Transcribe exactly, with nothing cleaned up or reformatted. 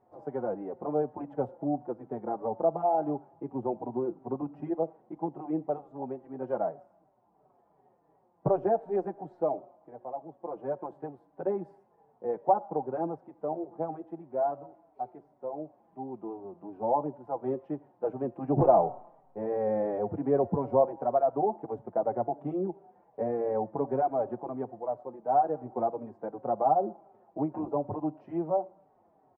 A Secretaria promover políticas públicas integradas ao trabalho, inclusão produtiva e contribuindo para o desenvolvimento de Minas Gerais. Projetos em execução. Queria falar alguns projetos. Nós temos três, é, quatro programas que estão realmente ligados à questão do, do, do jovem, principalmente da juventude rural. É, o primeiro é o ProJovem Trabalhador, que eu vou explicar daqui a pouquinho. É, o Programa de Economia Popular Solidária, vinculado ao Ministério do Trabalho. O Inclusão Produtiva,